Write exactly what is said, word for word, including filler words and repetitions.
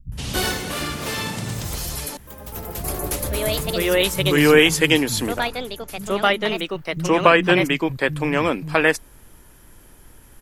브이오에이 세계, 브이오에이 세계 뉴스입니다. 조 바이든 미국 대통령, 조 바이든 미국 대통령은, 조 바이든 미국 대통령은 팔레스